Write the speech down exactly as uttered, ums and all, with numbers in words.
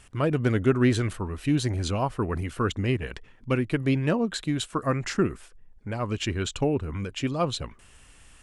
might have been a good reason for refusing his offer when he first made it, but it could be no excuse for untruth, now that she has told him that she loves him.